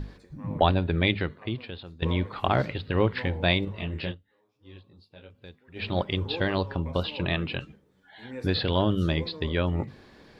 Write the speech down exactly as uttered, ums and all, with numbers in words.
One of the major features of the new car is the rotary vane engine used instead of the traditional internal combustion engine. This alone makes the young